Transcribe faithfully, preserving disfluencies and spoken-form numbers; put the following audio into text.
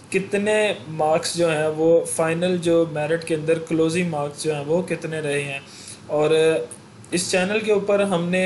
कितने मार्क्स जो हैं वो फ़ाइनल जो मेरिट के अंदर क्लोजिंग मार्क्स जो हैं वो कितने रहे हैं। और इस चैनल के ऊपर हमने